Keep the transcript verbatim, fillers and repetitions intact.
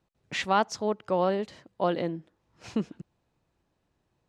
Schwarz-Rot-Gold all in.